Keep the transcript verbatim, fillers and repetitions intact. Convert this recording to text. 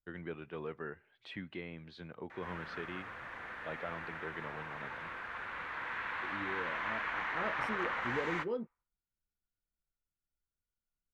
they're going to be able to deliver two games in Oklahoma City, like, I don't think they're going to win one of them. Yeah, I, I, I see, yeah, they won.